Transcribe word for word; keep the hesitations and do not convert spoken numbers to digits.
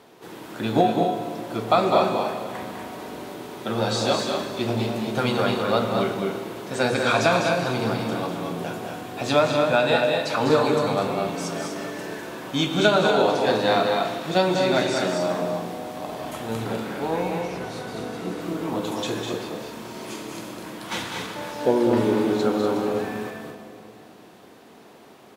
그리고 그 빵과 여러분 아시죠? 비타민, 비타민이 많이 들어간 물, 물. 세상에서 가장 비타민이 많이 들어간 물입니다. 하지만 그 안에 장우영이 들어간 물이 있어요. 이 포장은 또 어떻게 하느냐? 포장지가 있어요. 그리고 테이프를 먼저 붙여주셔야 돼요. 뻥 잡아서